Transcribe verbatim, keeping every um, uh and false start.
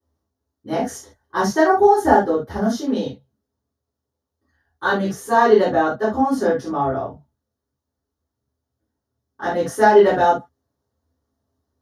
Next, 明日のコンサート楽しみ。I'm excited about the concert tomorrow. I'm excited about